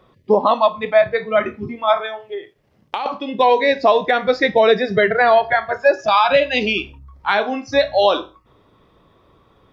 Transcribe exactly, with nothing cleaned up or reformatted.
तो हम अपने पैर पे कुल्हाड़ी खुद ही मार रहे होंगे। अब तुम कहोगे साउथ कैंपस के कॉलेजेस बेटर हैं ऑफ कैंपस से, सारे नहीं, आई वुडंट से ऑल।